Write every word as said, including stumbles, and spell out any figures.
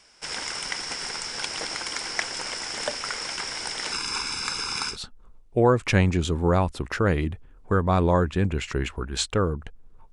or of changes of routes of trade whereby large industries were disturbed,